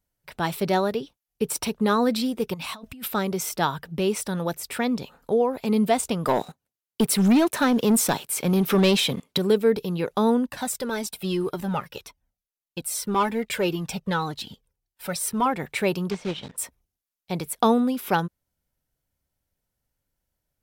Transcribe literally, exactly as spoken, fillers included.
By Fidelity, it's technology that can help you find a stock based on what's trending or an investing goal. It's real-time insights and information delivered in your own customized view of the market. It's smarter trading technology for smarter trading decisions. And it's only from